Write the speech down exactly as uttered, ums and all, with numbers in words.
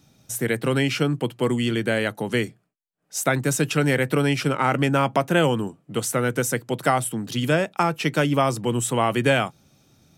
Si Retronation podporují lidé jako vy. Staňte se členy Retronation Army na Patreonu, dostanete se k podcastům dříve a čekají vás bonusová videa.